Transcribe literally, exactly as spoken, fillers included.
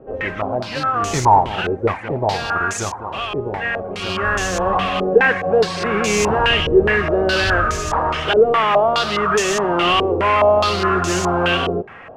امام رضا امام رضا دست به سینه‌اش بزنه سلامی به آقا میده